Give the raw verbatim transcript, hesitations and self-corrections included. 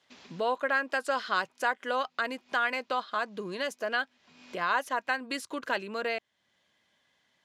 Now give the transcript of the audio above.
बोकडान ताचो हात चाटलो आनी ताणें तो हात धुयनासतना त्याच हातान बिस्कूट खाली मरे.